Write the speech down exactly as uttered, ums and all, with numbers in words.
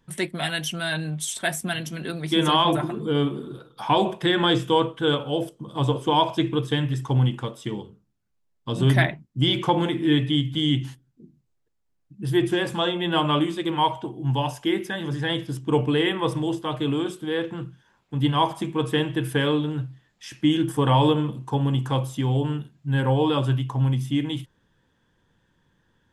Konfliktmanagement, Stressmanagement, irgendwelche solchen Genau, Sachen. äh, Hauptthema ist dort äh, oft, also zu achtzig Prozent ist Kommunikation. Also Okay. wie kommuni äh, die, die, es wird zuerst mal irgendwie eine Analyse gemacht, um was geht es eigentlich, was ist eigentlich das Problem, was muss da gelöst werden. Und in achtzig Prozent der Fällen spielt vor allem Kommunikation eine Rolle, also die kommunizieren nicht